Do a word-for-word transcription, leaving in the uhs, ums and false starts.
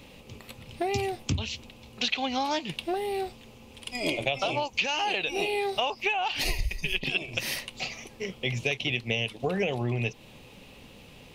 What's, what is going on? Oh god! Oh god! Executive manager, we're gonna ruin this.